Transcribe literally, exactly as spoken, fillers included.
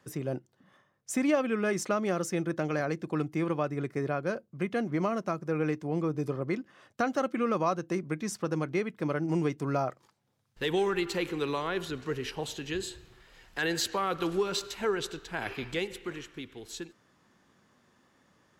சீலன் சிரியாவில் உள்ள இஸ்லாமிய அரசு என்று தங்களை அழைத்துக் கொள்ளும் தீவிரவாதிகளுக்கு எதிராக பிரிட்டன் விமான தாக்குதல்களை துவங்குவது தொடர்பில் தன் தரப்பில் உள்ள வாதத்தை பிரிட்டிஷ் பிரதமர் David Cameron முன்வைத்துள்ளார். They've already taken the lives of British hostages and inspired the worst terrorist attack against British people since